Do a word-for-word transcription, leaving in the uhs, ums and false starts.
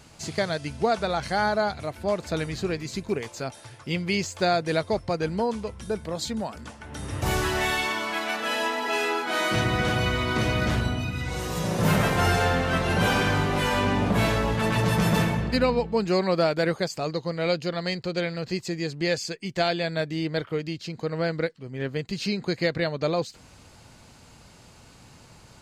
messicana di Guadalajara rafforza le misure di sicurezza in vista della Coppa del Mondo del prossimo anno. Di nuovo buongiorno da Dario Castaldo con l'aggiornamento delle notizie di S B S Italian di mercoledì cinque novembre duemilaventicinque che apriamo dall'Australia.